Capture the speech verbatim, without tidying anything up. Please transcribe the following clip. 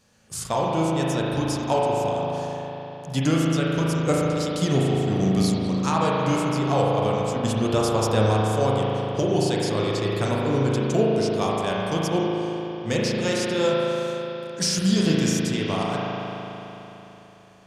Frauen dürfen jetzt seit kurzem Auto fahren. Die dürfen seit kurzem öffentliche Kinovorführungen besuchen. Arbeiten dürfen sie auch, aber natürlich nur das, was der Mann vorgibt. Homosexualität kann auch immer mit dem Tod bestraft werden. Kurzum, Menschenrechte, schwieriges Thema.